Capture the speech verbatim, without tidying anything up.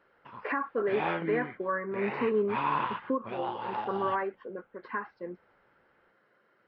Catholics, therefore, maintained the foothold and some rights of the Protestants.